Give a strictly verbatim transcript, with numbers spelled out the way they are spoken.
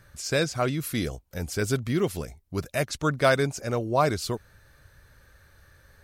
says how you feel and says it beautifully with expert guidance and a wide assortment.